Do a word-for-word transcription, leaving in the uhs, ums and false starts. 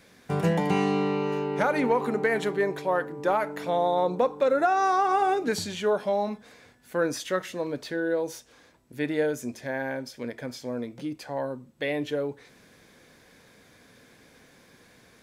Howdy, welcome to Banjo Ben Clark dot com. This is your home for instructional materials, videos, and tabs when it comes to learning guitar, banjo,